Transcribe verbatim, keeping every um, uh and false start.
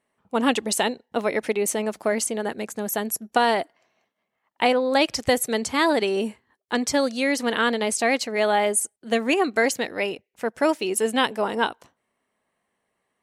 one hundred percent of what you're producing. Of course, you know, that makes no sense. But I liked this mentality until years went on and I started to realize the reimbursement rate for pro fees is not going up.